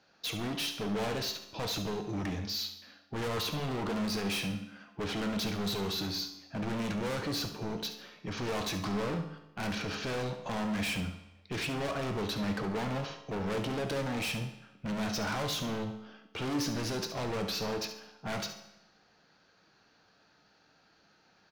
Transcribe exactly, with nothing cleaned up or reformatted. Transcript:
to reach the widest possible audience. We are a small organization with limited resources, and we need worker support if we are to grow and fulfill our mission. If you are able to make a one-off or regular donation, no matter how small, please visit our website at